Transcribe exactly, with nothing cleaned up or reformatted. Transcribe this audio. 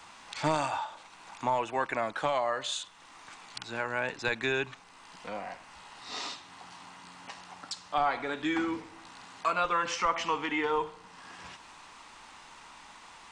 I'm always working on cars. Is that right? Is that good? Alright. Alright, gonna do another instructional video.